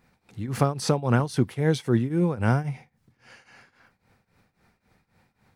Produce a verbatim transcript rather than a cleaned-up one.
You found someone else who cares for you, and I...